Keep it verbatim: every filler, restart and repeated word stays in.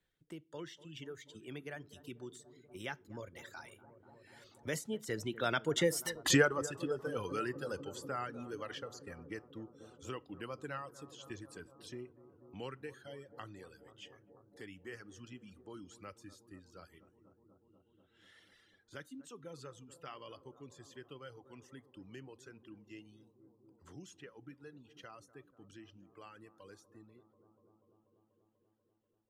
Ty polští židovští imigranti kibuc Yad Mordechai. Vesnice vznikla na počest dvacetiletého velitele povstání ve varšavském ghettu z roku devatenáct set čtyřicet tři Mordechaje Anieleviče, který během zuřivých bojů s nacisty zahynul. Zatímco Gaza zůstávala po konci světového konfliktu mimo centrum dění, v hustě obydlených částech pobřežní pláně Palestiny